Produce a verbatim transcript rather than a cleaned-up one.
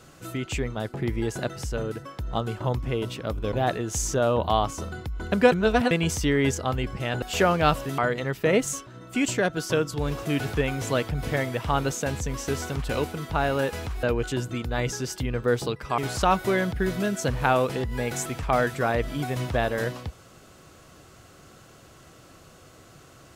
featuring my previous episode on the homepage of their. That is so awesome. I'm going to move ahead mini series on the Panda showing off the our interface. Future episodes will include things like comparing the Honda Sensing System to OpenPilot, uh, which is the nicest universal car, software improvements, and how it makes the car drive even better.